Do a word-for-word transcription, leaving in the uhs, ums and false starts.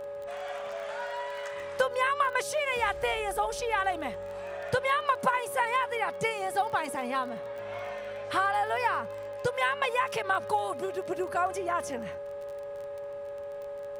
သူများမှမရှိတဲ့ရတည်ရင်ဆုံးရှိရလိမ့်မယ်သူများမပိုင်ဆိုင်ရတဲ့ရတည်ရင်ဆုံးပိုင်ဆိုင်ရမယ်ဟာလေလုယာသူများမရခင်မှာကိုဘုဒ္ဓကောင်းကြီးရချင်တယ်